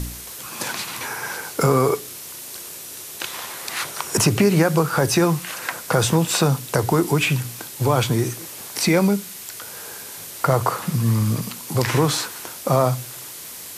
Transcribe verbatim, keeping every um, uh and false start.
Теперь я бы хотел коснуться такой очень важной темы, как вопрос о